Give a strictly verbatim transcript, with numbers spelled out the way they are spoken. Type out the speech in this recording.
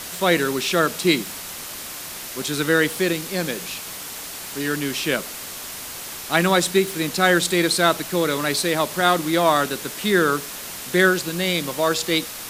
fighter with sharp teeth, which is a very fitting image for your new ship. I know I speak for the entire state of South Dakota when I say how proud we are that the pier bears the name of our state